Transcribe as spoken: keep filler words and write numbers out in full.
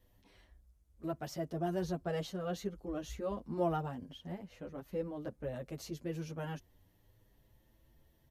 La pesseta va desaparèixer de la circulació molt abans, eh? Això es va fer molt de... Aquests sis mesos van...